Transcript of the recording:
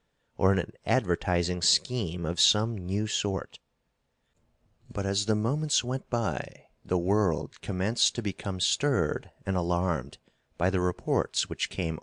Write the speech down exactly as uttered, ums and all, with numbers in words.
or an advertising scheme of some new sort. But as the moments went by, the world commenced to become stirred and alarmed by the reports which came